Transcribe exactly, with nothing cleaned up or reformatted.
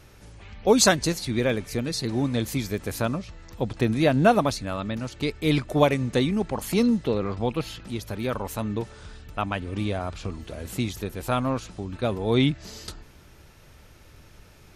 Hoy Sánchez, si hubiera elecciones, según el C I S de Tezanos, obtendría nada más y nada menos que el cuarenta y uno por ciento de los votos y estaría rozando la mayoría absoluta. El C I S de Tezanos, publicado hoy,